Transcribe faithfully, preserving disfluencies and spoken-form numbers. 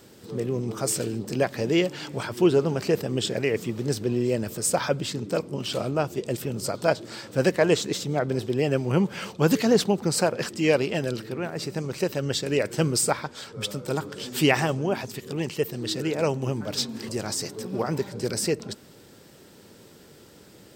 مليون مخصص للانطلاق هذه، وحفوز هذوما ثلاثه مشاريع في بالنسبه لي انا في الصحه باش ينطلقوا ان شاء الله في ألفين وتسعطاش. فذاك علاش الاجتماع بالنسبه لي انا مهم، وهذاك علاش ممكن صار اختياري انا للقروين علاش ثم ثلاثه مشاريع تهم الصحه باش تنطلق في عام واحد في قروين. ثلاثه مشاريع راهو مهم برشا دراسات، وعندك دراسات